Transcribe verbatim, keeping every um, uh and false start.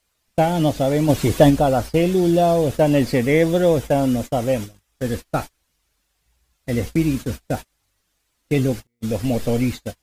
Está, no sabemos si está en cada célula o está en el cerebro, está, no sabemos, pero está. El espíritu está, que es lo que los motoriza.